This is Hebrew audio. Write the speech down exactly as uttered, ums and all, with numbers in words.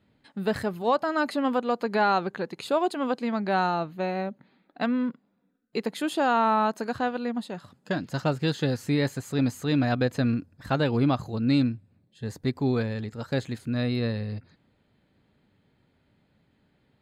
וחברות ענק שמבטלות אגב, וכלי תקשורת שמבטלים אגב, והם התעקשו שההצגה חייבת להימשך. כן, צריך להזכיר ש-סי אס עשרים עשרים היה בעצם אחד האירועים האחרונים שהספיקו uh, להתרחש לפני... Uh,